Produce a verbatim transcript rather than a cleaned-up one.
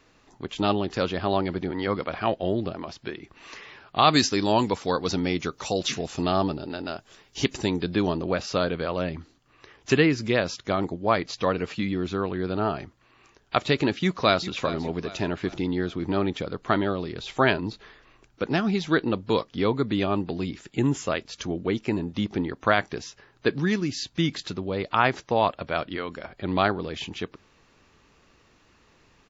which not only tells you how long I've been doing yoga, but how old I must be. Obviously, long before it was a major cultural phenomenon and a hip thing to do on the west side of L A. Today's guest, Ganga White, started a few years earlier than I. I've taken a few classes from him over the ten or fifteen years we've known each other, primarily as friends, but now he's written a book, Yoga Beyond Belief, Insights to Awaken and Deepen Your Practice, that really speaks to the way I've thought about yoga and my relationship.